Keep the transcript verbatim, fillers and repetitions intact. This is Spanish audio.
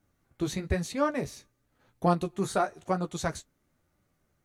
tus intenciones. Cuando tus, cuando tus acciones